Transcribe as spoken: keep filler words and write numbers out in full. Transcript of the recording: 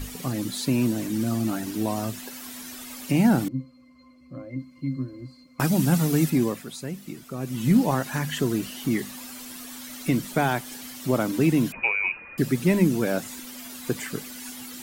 I am seen, I am known, I am loved. And, right, Hebrews, I will never leave you or forsake you. God, you are actually here. In fact, what I'm leading for, you're beginning with the truth.